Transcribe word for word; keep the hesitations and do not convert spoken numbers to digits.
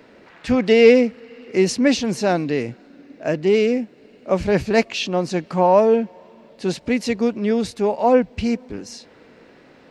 Today is Mission Sunday, a day of reflection on the call to spread the good news to all peoples.